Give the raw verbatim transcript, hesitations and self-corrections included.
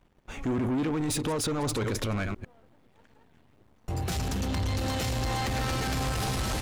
и урегулирования ситуации на востоке страны.